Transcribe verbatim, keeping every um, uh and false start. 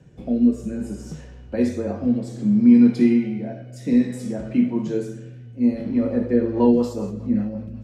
Homelessness is basically a homeless community. You got tents, you got people just in, you know, at their lowest of, you know,